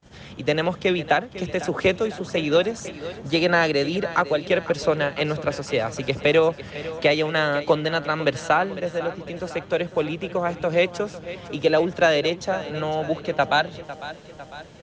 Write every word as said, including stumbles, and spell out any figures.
Y tenemos que evitar que este sujeto y sus seguidores lleguen a agredir a cualquier persona en nuestra sociedad. Así que espero que haya una condena transversal desde los distintos sectores políticos a estos hechos y que la ultraderecha no busque tapar